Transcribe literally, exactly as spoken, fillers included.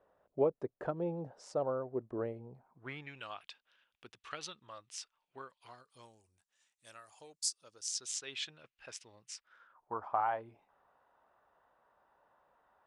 What the coming summer would bring, we knew not, but the present months were our own, and our hopes of a cessation of pestilence were high.